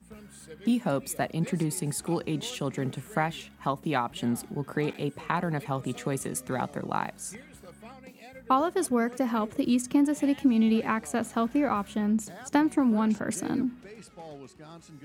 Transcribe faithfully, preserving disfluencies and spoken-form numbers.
He hopes that introducing school-aged children to fresh, healthy options will create a pattern of healthy choices throughout their lives. All of his work to help the East Kansas City community access healthier options stems from one person.